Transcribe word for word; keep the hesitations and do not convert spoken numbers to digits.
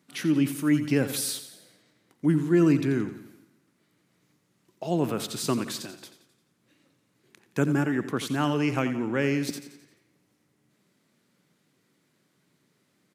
truly free gifts. We really do. All of us to some extent. Doesn't matter your personality, how you were raised.